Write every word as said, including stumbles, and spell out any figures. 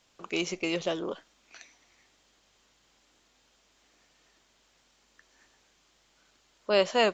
porque dice que Dios la ayuda. Puede ser,